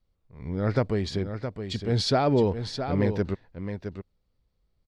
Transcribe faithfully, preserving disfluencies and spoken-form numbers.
In realtà poi, se in realtà poi ci, se pensavo, ci pensavo mentre, mentre